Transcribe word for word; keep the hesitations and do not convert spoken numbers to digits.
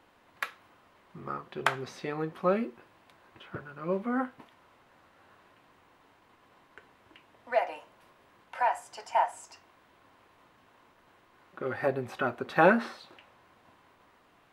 Mount it on the ceiling plate. Turn it over. Ready. Press to test. Go ahead and start the test.